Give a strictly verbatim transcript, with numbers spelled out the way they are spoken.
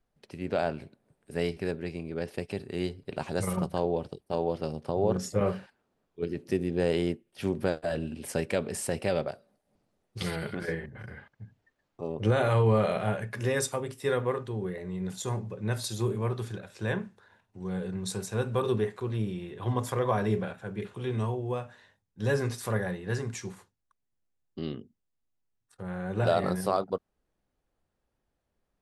بتبتدي بقى ال- زي كده بريكنج باد، فاكر ايه الاحداث اه تتطور تتطور تتطور، بالظبط. وتبتدي بقى ايه تشوف بقى السايكاب السايكابة بقى. آه، أيوة. اه. لا هو آه، ليا اصحابي كتيره برضو يعني نفسهم نفس ذوقي برضو في الافلام والمسلسلات، برضو بيحكوا لي هم اتفرجوا عليه بقى، فبيحكوا لي ان هو لازم تتفرج عليه، لازم تشوفه. امم. فلا لا انا يعني. انصحك برضه،